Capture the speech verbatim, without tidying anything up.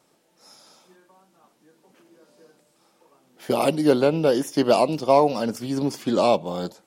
Für einige Länder ist die Beantragung eines Visums viel Arbeit.